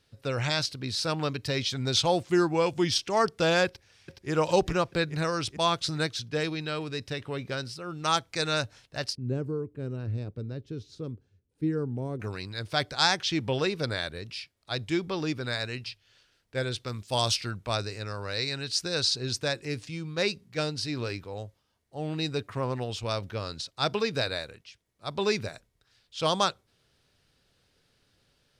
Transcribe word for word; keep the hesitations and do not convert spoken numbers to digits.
There has to be some limitation. This whole fear, well, if we start that, it'll open up Pandora's box, and the next day we know they take away guns. They're not going to, that's never going to happen. That's just some fear-mongering. In fact, I actually believe an adage. I do believe an adage that has been fostered by the N R A, and it's this, is that if you make guns illegal, only the criminals will have guns. I believe that adage. I believe that. So I'm not